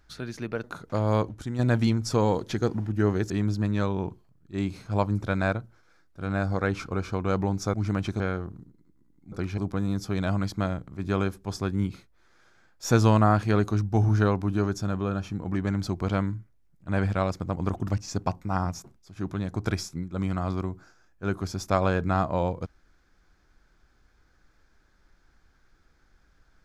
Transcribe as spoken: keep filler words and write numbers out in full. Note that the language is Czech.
Z Liberce. Uh, upřímně nevím, co čekat od Budějovic. Jim změnil jejich hlavní trenér. Trenér Horejš odešel do Jablonce. Můžeme čekat, takže to úplně něco jiného, než jsme viděli v posledních sezónách, jelikož bohužel Budějovice nebyly naším oblíbeným soupeřem. Nevyhráli jsme tam od roku dva tisíce patnáct, což je úplně jako tristní dle mého názoru, jelikož se stále jedná o